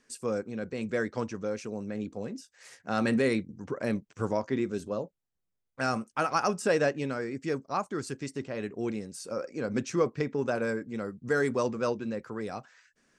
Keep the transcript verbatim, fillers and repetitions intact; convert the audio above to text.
for, you know, being very controversial on many points, um, and very and provocative as well. Um, I, I would say that, you know, if you're after a sophisticated audience, uh, you know, mature people that are, you know, very well developed in their career,